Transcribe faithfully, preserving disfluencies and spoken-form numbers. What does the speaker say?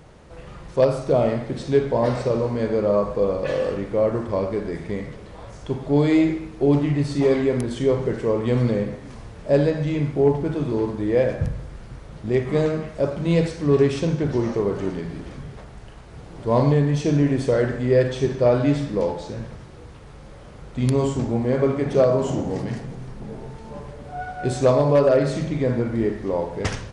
First time पिछले पाँच सालों में अगर आप रिकॉर्ड उठा के देखें तो कोई ओ जी डी सी एल या मिनिस्ट्री ऑफ पेट्रोलियम ने एल एन जी इम्पोर्ट पे तो जोर दिया है, लेकिन अपनी एक्सप्लोरेशन पे कोई तवज्जो नहीं दी। तो हमने इनिशियली डिसाइड किया है छतालीस ब्लॉक्स हैं तीनों सूबों में, बल्कि चारों सूबों में। इस्लामाबाद आई सी टी के अंदर भी एक ब्लॉक है।